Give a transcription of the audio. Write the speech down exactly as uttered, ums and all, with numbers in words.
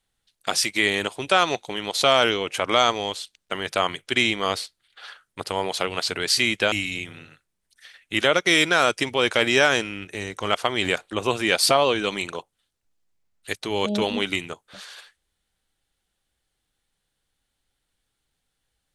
Así que nos juntamos, comimos algo, charlamos, también estaban mis primas, nos tomamos alguna cervecita y, y la verdad que nada, tiempo de calidad en, eh, con la familia, los dos días, sábado y domingo. Estuvo, estuvo muy lindo.